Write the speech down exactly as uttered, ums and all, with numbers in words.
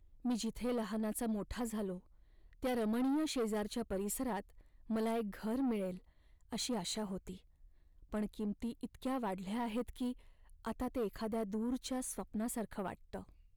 मी जिथे लहानाचा मोठा झालो त्या रमणीय शेजारच्या परिसरात मला एक घर मिळेल अशी आशा होती, पण किंमती इतक्या वाढल्या आहेत की आता ते एखाद्या दूरच्या स्वप्नासारखं वाटतं.